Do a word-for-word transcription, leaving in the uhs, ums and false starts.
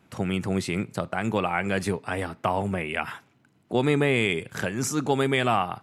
同名同姓找单个那个就哎呀倒霉呀、啊！郭妹妹恨死郭妹妹了，